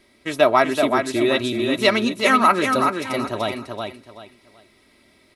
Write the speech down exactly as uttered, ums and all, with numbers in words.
that wide receiver too that he needs. I mean, Aaron Rodgers doesn't tend to like to like.